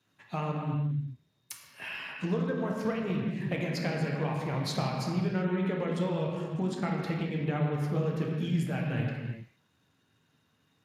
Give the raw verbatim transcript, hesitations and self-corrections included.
um, a little bit more threatening against guys like Rafael Stotts and even Enrique Barzola, who was kind of taking him down with relative ease that night.